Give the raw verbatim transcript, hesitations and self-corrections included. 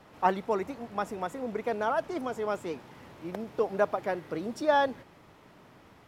ahli politik masing-masing memberikan naratif masing-masing untuk mendapatkan perincian